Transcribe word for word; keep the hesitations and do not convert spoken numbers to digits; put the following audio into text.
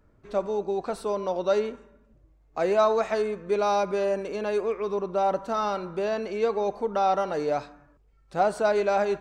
tabuuku ka soo noqday ayaa waxay bilaabeen inay u cudur daartaan been iyagoo ku dhaaranaya taasaa ilaahay